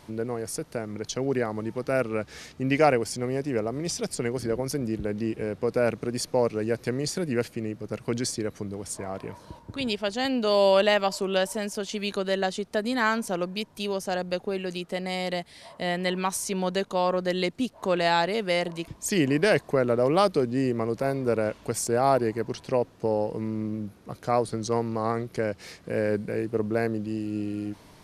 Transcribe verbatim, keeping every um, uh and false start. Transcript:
Noi a settembre ci auguriamo di poter indicare questi nominativi all'amministrazione così da consentirle di eh, poter predisporre gli atti amministrativi al fine di poter cogestire appunto queste aree. Quindi facendo leva sul senso civico della cittadinanza, l'obiettivo sarebbe quello di tenere eh, nel massimo decoro delle piccole aree verdi. Sì, l'idea è quella da un lato di manutendere queste aree che purtroppo mh, a causa insomma anche eh, dei problemi di